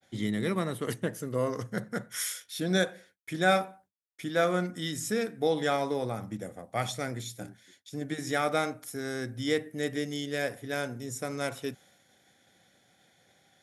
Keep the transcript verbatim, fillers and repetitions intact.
Yediğine göre bana soracaksın doğal. Şimdi pilav pilavın iyisi bol yağlı olan bir defa başlangıçta. Şimdi biz yağdan t diyet nedeniyle filan insanlar şey